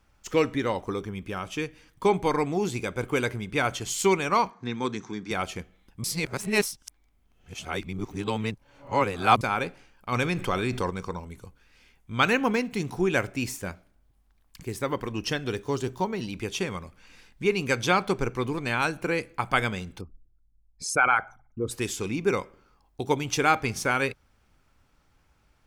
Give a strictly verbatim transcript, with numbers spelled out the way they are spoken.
Scolpirò quello che mi piace, comporrò musica per quella che mi piace, suonerò nel modo in cui mi piace. Ora lavorare a un eventuale ritorno economico. Ma nel momento in cui l'artista che stava producendo le cose come gli piacevano viene ingaggiato per produrne altre a pagamento, sarà lo stesso libero o comincerà a pensare